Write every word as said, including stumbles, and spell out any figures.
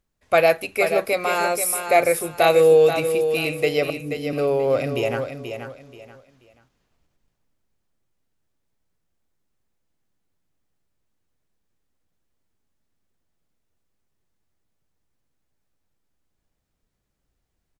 Para ti, ¿qué es lo que más te ha resultado difícil de llevar viviendo en Viena?